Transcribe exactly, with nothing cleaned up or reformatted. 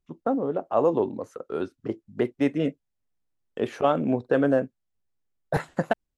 Çocukluktan öyle alal olması öz, bek- beklediğin e, şu an muhtemelen